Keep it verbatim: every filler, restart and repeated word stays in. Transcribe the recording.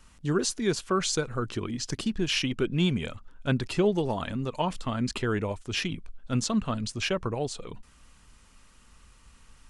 Eurystheus first set Hercules to keep his sheep at Nemea, and to kill the lion that ofttimes carried off the sheep, and sometimes the shepherd also.